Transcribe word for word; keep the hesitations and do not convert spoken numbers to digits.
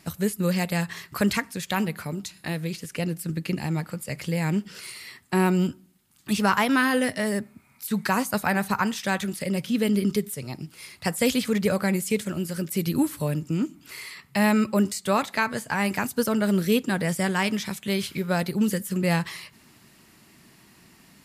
auch wissen, woher der Kontakt zustande kommt, äh, will ich das gerne zum Beginn einmal kurz erklären. Ähm, ich war einmal äh, zu Gast auf einer Veranstaltung zur Energiewende in Ditzingen. Tatsächlich wurde die organisiert von unseren C D U-Freunden. Ähm, und dort gab es einen ganz besonderen Redner, der sehr leidenschaftlich über die Umsetzung der